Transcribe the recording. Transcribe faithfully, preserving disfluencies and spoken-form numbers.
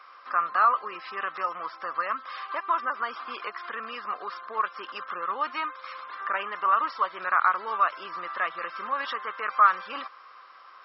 Скандал у ефіра Белмуз-ТВ. Як можна знайти екстремізм у спорті і природі? Країна Беларусь Владимира Орлова і Дмитра Герасимовича, тепер по Ангель.